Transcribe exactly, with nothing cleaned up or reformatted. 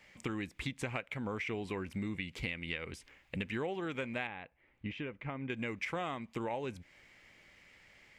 through his Pizza Hut commercials or his movie cameos. And if you're older than that, you should have come to know Trump through all his